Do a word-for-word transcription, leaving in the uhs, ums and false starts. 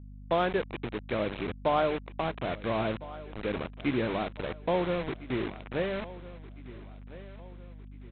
find it, we can just go over here to Files, iCloud Drive, and go to my Studio Live Today folder, which is there.